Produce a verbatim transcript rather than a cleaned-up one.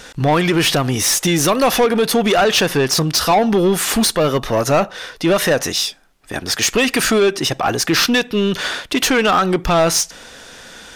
Moin liebe Stammis, die Sonderfolge mit Tobi Altscheffel zum Traumberuf Fußballreporter, die war fertig. Wir haben das Gespräch geführt, ich habe alles geschnitten, die Töne angepasst.